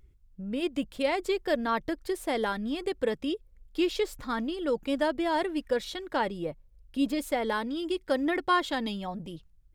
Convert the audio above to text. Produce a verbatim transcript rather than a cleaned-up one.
में दिक्खेआ ऐ जे कर्नाटक च सैलानियें दे प्रति किश स्थानी लोकें दा ब्यहार विकर्शनकारी ऐ की जे सैलानियें गी कन्नड़ भाशा नेईं औंदी।